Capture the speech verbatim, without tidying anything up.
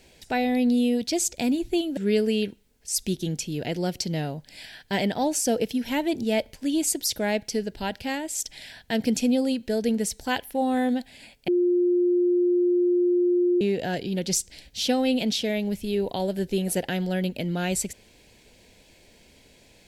inspiring you, just anything really speaking to you. I'd love to know. Uh, and also, if you haven't yet, please subscribe to the podcast. I'm continually building this platform, and, uh, you know, just showing and sharing with you all of the things that I'm learning in my success.